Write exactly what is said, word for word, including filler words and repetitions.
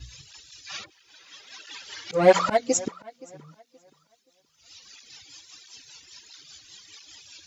Лайфхаки.